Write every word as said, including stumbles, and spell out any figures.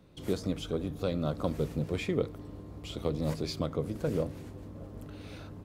Pies nie przychodzi tutaj na kompletny posiłek, przychodzi na coś smakowitego.